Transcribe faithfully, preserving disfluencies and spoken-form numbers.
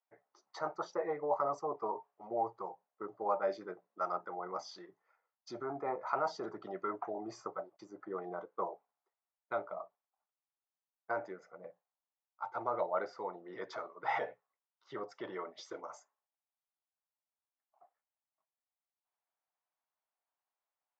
ちゃんとした英語を話そうと思うと文法は大事だなって思いますし、自分で話してる時に文法ミスとかに気づくようになると、なんかなんていうんですかね、頭が悪そうに見えちゃうので気をつけるようにしてます。